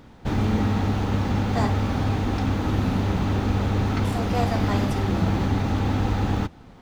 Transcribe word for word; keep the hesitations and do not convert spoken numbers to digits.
แต่แล้วแกจะไปจริงเหรอ